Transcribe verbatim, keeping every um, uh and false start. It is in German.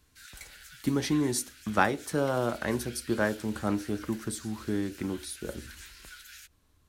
Die Maschine ist weiter einsatzbereit und kann für Flugversuche genutzt werden.